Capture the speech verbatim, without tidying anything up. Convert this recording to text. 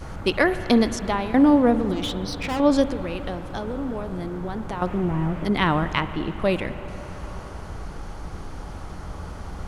The Earth in its diurnal revolutions travels at the rate of a little more than one thousand miles an hour at the equator.